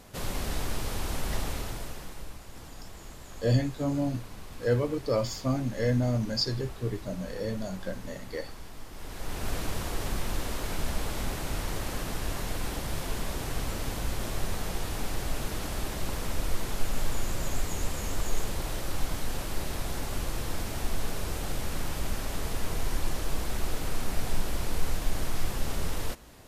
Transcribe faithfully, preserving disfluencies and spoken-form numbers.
އެހެންކަމުން އެވަގުތު އައްފާން އޭނާއަށް މެސެޖެއް ކުރިކަމެއް އޭނާއަކަށް ނޭނގެ